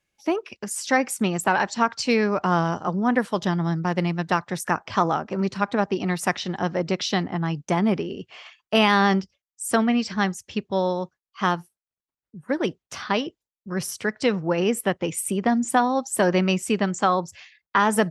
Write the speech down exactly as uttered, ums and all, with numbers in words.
think strikes me is that I've talked to uh, a wonderful gentleman by the name of Doctor Scott Kellogg, and we talked about the intersection of addiction and identity. And so many times people have really tight, restrictive ways that they see themselves. So they may see themselves as a